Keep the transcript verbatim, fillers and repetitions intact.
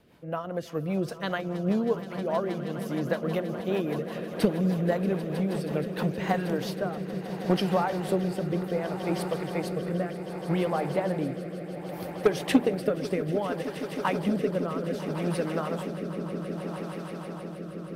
anonymous reviews, and I knew of P R agencies that were getting paid to leave negative reviews of their competitor stuff, which is why I was always a big fan of Facebook and Facebook Connect, Real Identity. There's two things to understand. One, I do think anonymous reviews and anonymous